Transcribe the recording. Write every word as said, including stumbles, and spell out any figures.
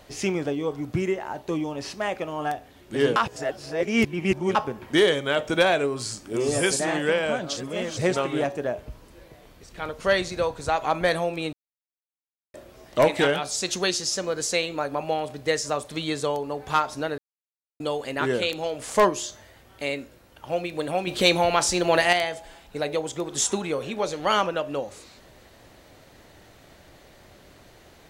It seems like, yo, if you beat it, I throw you on a smack and all that. Yeah. Yeah, and after that, it was, it was yeah, history, that, yeah. Punch, it was history you know I mean? After that. It's kind of crazy, though, because I, I met homie in Okay. Our situation similar, the same. Like, my mom's been dead since I was three years old. No pops, none of that, you know, and I yeah. came home first. And homie, when homie came home, I seen him on the Ave. He like, yo, what's good with the studio? He wasn't rhyming up north.